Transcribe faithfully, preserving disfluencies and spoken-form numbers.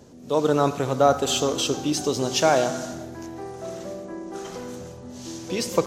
Добре нам пригадати, що, що піст означає. Піст